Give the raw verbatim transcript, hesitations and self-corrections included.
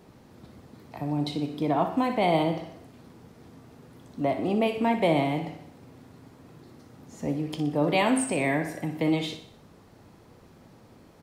I want you to get off my bed. Let me make my bed so you can go downstairs and finish